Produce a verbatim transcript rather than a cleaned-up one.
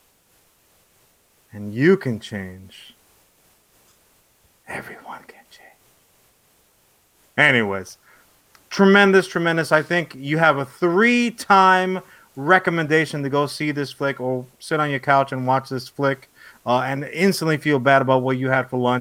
And you can change. Everyone can change. Anyways, tremendous, tremendous. I think you have a three-time recommendation to go see this flick or sit on your couch and watch this flick uh, and instantly feel bad about what you had for lunch.